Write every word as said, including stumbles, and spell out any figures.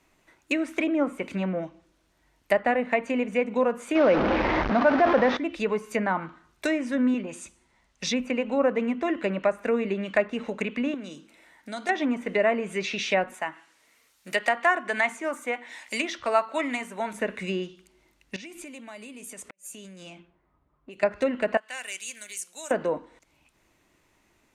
и устремился к нему. Татары хотели взять город силой, но когда подошли к его стенам, то изумились. Жители города не только не построили никаких укреплений, но даже не собирались защищаться. До татар доносился лишь колокольный звон церквей. Жители молились о спасении. И как только татары ринулись к городу,